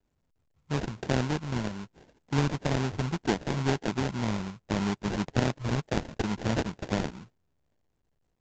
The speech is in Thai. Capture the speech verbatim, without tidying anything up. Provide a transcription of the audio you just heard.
ในสงครามเวียดนามอเมริกามีคนที่เกี่ยวข้องเยอะกับเวียดนามแต่มีประสิทธิภาพน้อยกว่าภูมิภาคสงคราม